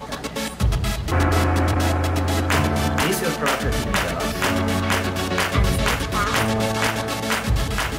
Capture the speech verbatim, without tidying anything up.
Is your project in the